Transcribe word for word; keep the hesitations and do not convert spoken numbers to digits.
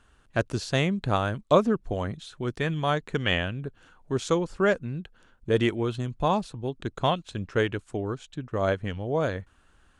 At the same time, other points within my command were so threatened that it was impossible to concentrate a force to drive him away.